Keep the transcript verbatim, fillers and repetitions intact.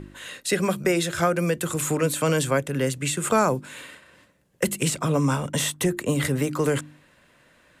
zich mag bezighouden met de gevoelens van een zwarte lesbische vrouw. Het is allemaal een stuk ingewikkelder.